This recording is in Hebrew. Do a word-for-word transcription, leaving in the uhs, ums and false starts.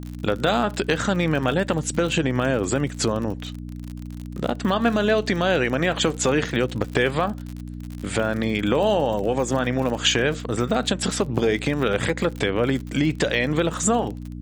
לדעת איך אני ממלא את המצפר שלי מהר, זה מקצוענות. לדעת מה ממלא אותי מהר. אם אני עכשיו צריך להיות בטבע, ואני לא, רוב הזמן אני מול המחשב, אז לדעת שאני צריך לעשות ברייקים וללכת לטבע, להיטען ולחזור.